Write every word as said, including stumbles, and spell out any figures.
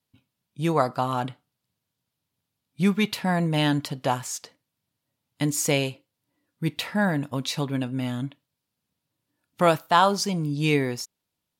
You are God. You return man to dust, and say, Return, O children of man. For a thousand years